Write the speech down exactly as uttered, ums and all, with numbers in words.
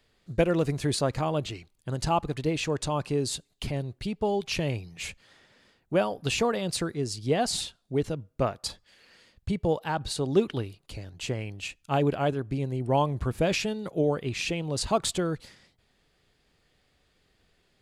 Better living through psychology. And the topic of today's short talk is, can people change? Well, the short answer is yes, with a but. People absolutely can change. I would either be in the wrong profession or a shameless huckster